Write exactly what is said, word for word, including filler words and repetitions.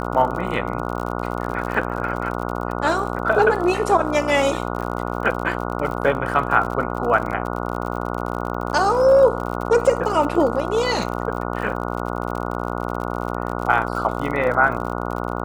มองไม่เห็นเอ้าแล้วมันวิ่งชนยังไงมันเป็นคำถามกวนๆน่ะเอ้ามันจะตอบถูกไหมเนี่ยอ่ะของพี่เมย์บ้าง